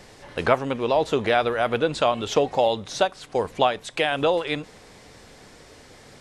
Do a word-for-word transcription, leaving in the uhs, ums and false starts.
The government will also gather evidence on the so-called sex for flight scandal in